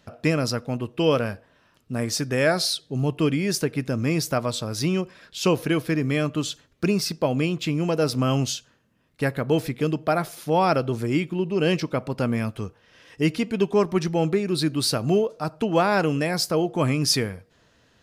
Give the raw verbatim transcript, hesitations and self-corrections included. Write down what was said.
Apenas a condutora. Na I C dez, o motorista, que também estava sozinho, sofreu ferimentos, principalmente em uma das mãos, que acabou ficando para fora do veículo durante o capotamento. A equipe do Corpo de Bombeiros e do SAMU atuaram nesta ocorrência.